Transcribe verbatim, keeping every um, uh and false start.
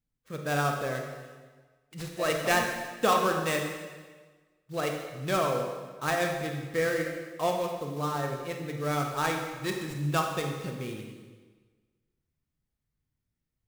Put that out there. Just like that stubbornness. Like, no, I have been buried almost alive and in the ground. I, this is nothing to me.